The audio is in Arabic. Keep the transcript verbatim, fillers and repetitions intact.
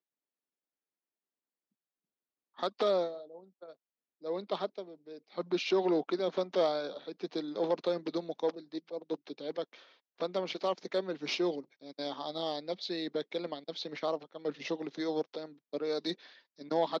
حتى لو انت لو انت حتى ب- بتحب الشغل وكده، فانت حتة الاوفر تايم بدون مقابل دي برضه بتتعبك. فانت مش هتعرف تكمل في الشغل. يعني انا عن نفسي بتكلم عن نفسي، مش هعرف اكمل في الشغل فيه اوفر تايم بالطريقة دي. ان هو